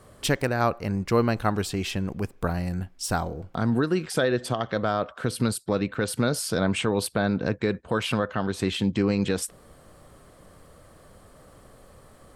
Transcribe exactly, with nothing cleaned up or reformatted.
check it out and enjoy my conversation with Brian Sowell. I'm really excited to talk about Christmas, Bloody Christmas, and I'm sure we'll spend a good portion of our conversation doing just